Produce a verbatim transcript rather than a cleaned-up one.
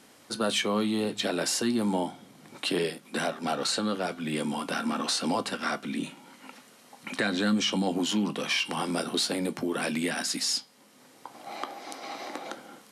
از بچه‌های جلسه ما که در مراسم قبلی ما، در مراسمات قبلی در جمع شما حضور داشت، محمد حسین پورعلی عزیز،